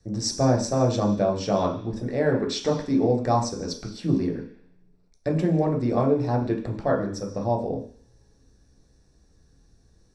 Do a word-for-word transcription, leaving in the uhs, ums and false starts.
The spy saw Jean Valjean with an air which struck the old gossip as peculiar, entering one of the uninhabited compartments of the hovel.